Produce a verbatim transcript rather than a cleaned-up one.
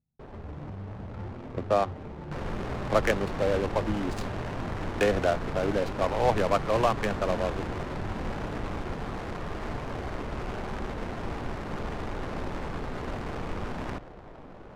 tota, rakennusta ja jopa viisi tehdään tätä yleiskaava ohjaa, vaikka ollaan pientalovaltuutettu.